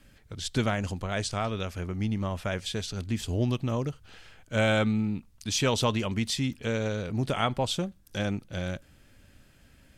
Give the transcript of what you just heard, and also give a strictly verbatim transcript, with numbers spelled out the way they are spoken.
Dat is te weinig om Parijs te halen. Daarvoor hebben we minimaal vijfenzestig, het liefst honderd nodig. Um, de Shell zal die ambitie uh, moeten aanpassen. En uh,